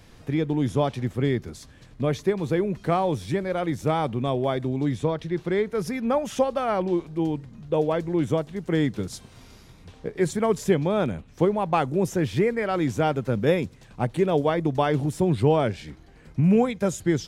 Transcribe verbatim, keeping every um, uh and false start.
Tria do Luizotti de Freitas. Nós temos aí um caos generalizado na U A I do Luizotti de Freitas e não só da, do, da U A I do Luizotti de Freitas. Esse final de semana foi uma bagunça generalizada também aqui na U A I do bairro São Jorge. Muitas pessoas